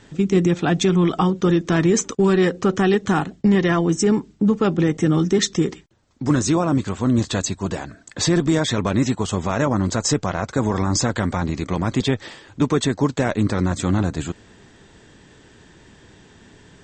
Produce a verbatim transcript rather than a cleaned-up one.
Vide de flagelul autoritarist ori totalitar. Ne reauzim după buletinul de știri. Bună ziua, la microfon Mircea Țicudean. Serbia și albanezii kosovari au anunțat separat că vor lansa campanii diplomatice după ce Curtea Internațională de Justiție